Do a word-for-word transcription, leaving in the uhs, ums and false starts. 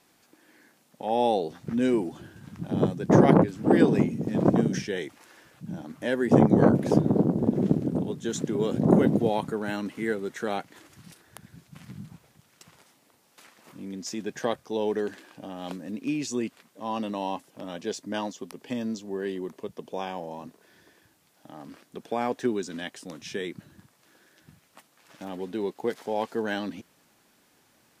all new. Uh, the truck is really in new shape. Um, everything works. We'll just do a quick walk around here of the truck. You can see the truck loader, um, and easily on and off, uh, just mounts with the pins where you would put the plow on. Um, the plow too is in excellent shape. Uh, we'll do a quick walk around here.